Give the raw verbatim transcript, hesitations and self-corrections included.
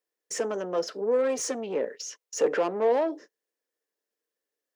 some of the most worrisome years. So drum roll.